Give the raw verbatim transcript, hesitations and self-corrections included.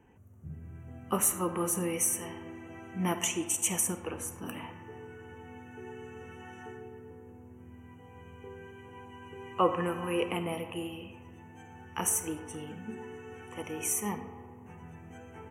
Osvobozuji se napříč časoprostorem. Obnovuji energii a svítím, tedy jsem.